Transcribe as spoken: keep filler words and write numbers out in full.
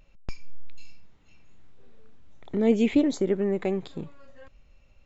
найди фильм серебряные коньки